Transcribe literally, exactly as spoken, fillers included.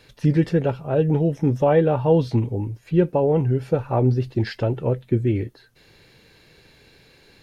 siedelte nach Aldenhoven-Weilerhausen um. Vier Bauernhöfe haben sich den Standort gewählt.